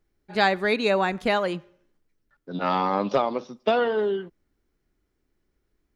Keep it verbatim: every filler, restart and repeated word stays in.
Jive Radio, I'm Kelly. And I'm Thomas the Third.